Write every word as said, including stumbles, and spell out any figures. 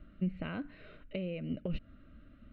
eh, o